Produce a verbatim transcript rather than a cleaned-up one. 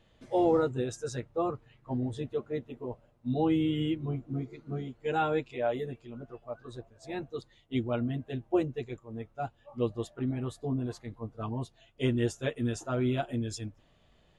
obras de este sector, como un sitio crítico muy, muy, muy, muy grave que hay en el kilómetro cuatro setecientos, igualmente el puente que conecta los dos primeros túneles que encontramos en esta, en esta vía en el sentido.